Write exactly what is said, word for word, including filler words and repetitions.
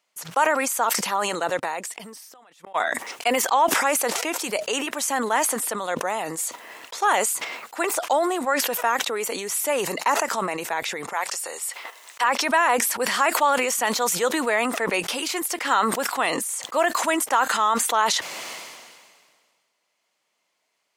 buttery soft Italian leather bags, and so much more. And is all priced at fifty to eighty percent less than similar brands. Plus, Quince only works with factories that use safe and ethical manufacturing practices. Pack your bags with high-quality essentials you'll be wearing for vacations to come with Quince. Go to quince dot com slash